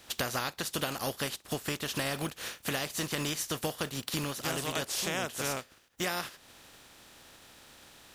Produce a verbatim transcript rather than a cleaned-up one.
Da sagtest du dann auch recht prophetisch, naja gut, vielleicht sind ja nächste Woche die Kinos ja, alle so wieder zu. Scherz, ja. ja.